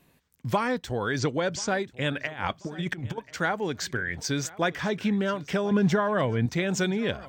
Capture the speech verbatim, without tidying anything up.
Viator is a website and app where you can book travel experiences like hiking Mount Kilimanjaro in Tanzania